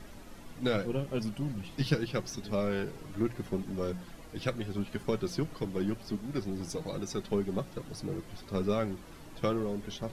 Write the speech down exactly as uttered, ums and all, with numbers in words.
Nein. Oder? Also du nicht. Ich, ich hab's total blöd gefunden, weil ich habe mich natürlich gefreut, dass Jupp kommt, weil Jupp so gut ist und das jetzt auch alles sehr toll gemacht hat, muss man wirklich total sagen. Turnaround geschafft